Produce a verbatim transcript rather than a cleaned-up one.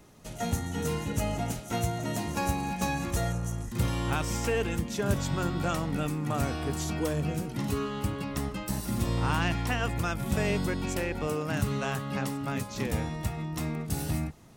I sit in judgment on the market square. I have my favorite table and I have my chair.